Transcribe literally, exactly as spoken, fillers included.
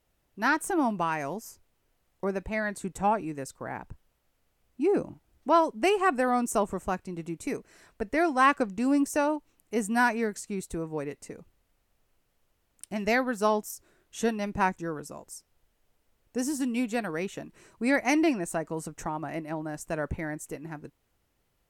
Not Simone Biles or the parents who taught you this crap. You. Well, they have their own self-reflecting to do too, but their lack of doing so is not your excuse to avoid it too. And their results shouldn't impact your results. This is a new generation. We are ending the cycles of trauma and illness that our parents didn't have the